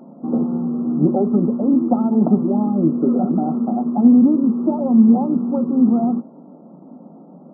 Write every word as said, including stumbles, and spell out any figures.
You opened eight bottles of wine for them, and you didn't sell them one freaking glass